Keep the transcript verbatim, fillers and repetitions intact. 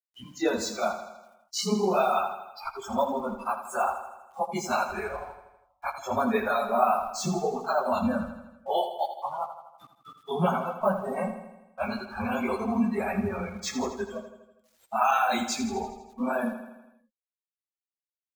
김지연 씨가 친구가 자꾸 저만 보면 밥사, 커피사 그래요. 자꾸 저만 내다가 친구 보고 따라고 하면 어? 어? 아, 너는 안 갖고 왔네? 라면서 당연하게 얻어먹는데 아니에요. 이 친구 어떠죠? 아, 이 친구 정말